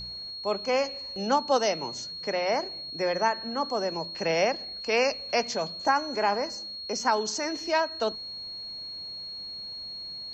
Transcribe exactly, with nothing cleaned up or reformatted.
Porque no podemos creer, de verdad, no podemos creer que hechos tan graves, esa ausencia total